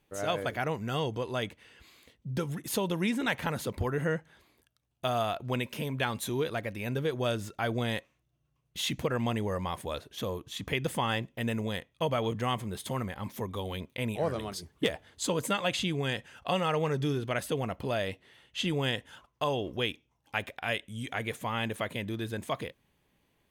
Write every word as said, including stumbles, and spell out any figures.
itself. Right. Like, I don't know, but like the so the reason I kind of supported her uh, when it came down to it, like at the end of it, was I went. She put her money where her mouth was. So she paid the fine and then went, oh, by withdrawing from this tournament, I'm foregoing any All earnings. The money. Yeah. So it's not like she went, oh, no, I don't want to do this, but I still want to play. She went, oh, wait, I, I, you, I get fined if I can't do this, then fuck it.